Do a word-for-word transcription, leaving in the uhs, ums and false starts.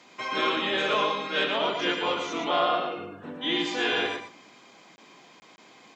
Me oyeron de noche por su mar y se